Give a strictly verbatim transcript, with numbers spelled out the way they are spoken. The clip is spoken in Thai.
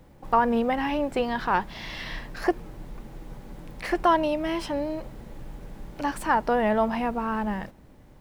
ตอนนี้ไม่ได้จริงๆอะค่ะคือคือตอนนี้แม่ฉันรักษาตัวอยู่ในโรงพยาบาลอะ